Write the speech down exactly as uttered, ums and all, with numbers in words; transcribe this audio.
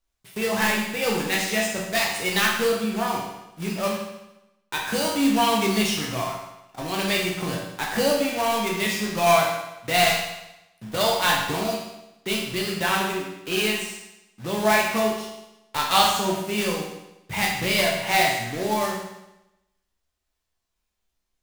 Feel how you feel, and that's just the facts. And I could be wrong. You know, I could be wrong in this regard. I want to make it clear. I could be wrong in this regard that though I don't think Billy Donovan is the right coach, I also feel Pat Bev has more